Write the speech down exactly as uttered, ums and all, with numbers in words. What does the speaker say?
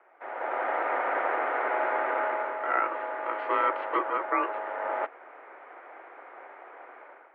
Yeah, that's, uh, that's about that, bro.